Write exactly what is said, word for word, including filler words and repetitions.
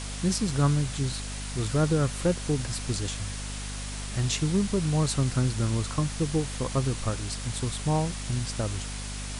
Missus Gummidge's was rather a fretful disposition, and she whimpered more sometimes than was comfortable for other parties in so small an establishment.